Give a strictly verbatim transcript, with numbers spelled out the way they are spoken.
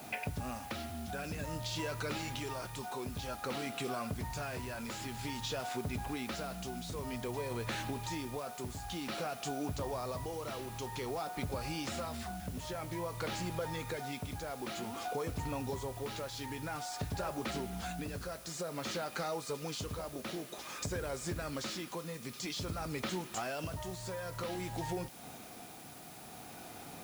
Ndani ya nchi ya Caligula tuko nje ya curriculum vitai yani C V chafu degree tatu msomi ndo wewe utii watu usikii katu utawala bora utoke wapi kwa hii safu mshambi wa katiba nikaji kitabu tu kwa hiyo tunaongozwa kwa utashi binafsi tabu tu ni nyakati za mashaka au za mwisho kabu kuku sera zina mashiko ni vitisho na mitutu haya matusa ya kawi kuvunja